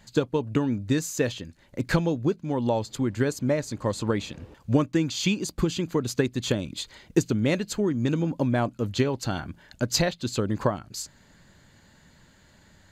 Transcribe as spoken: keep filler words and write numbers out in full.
step up during this session and come up with more laws to address mass incarceration. One thing she is pushing for the state to change is the mandatory minimum amount of jail time attached to certain crimes.